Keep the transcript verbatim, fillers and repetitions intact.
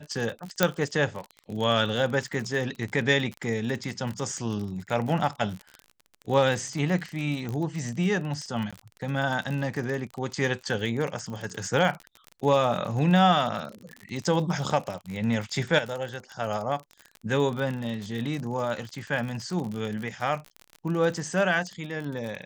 أكثر كثافة، والغابات كذل- كذلك التي تمتص الكربون أقل، واستهلاك في هو في ازدياد مستمر، كما أن كذلك وتيرة التغير أصبحت أسرع. وهنا يتوضح الخطر، يعني ارتفاع درجة الحرارة، ذوبان الجليد، وارتفاع منسوب البحار، كلها تسارعت خلال